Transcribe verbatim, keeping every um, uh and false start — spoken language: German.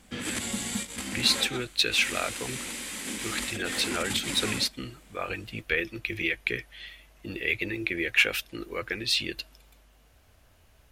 Bis zur Zerschlagung durch die Nationalsozialisten waren die beiden Gewerke in eigenen Gewerkschaften organisiert.